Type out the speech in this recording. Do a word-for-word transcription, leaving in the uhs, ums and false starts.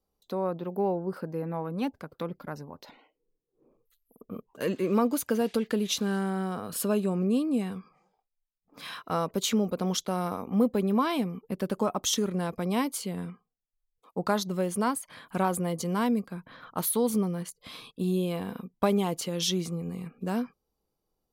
то другого выхода иного нет, как только развод. Могу сказать только лично свое мнение. Почему? Потому что мы понимаем, это такое обширное понятие, у каждого из нас разная динамика, осознанность и понятия жизненные, да?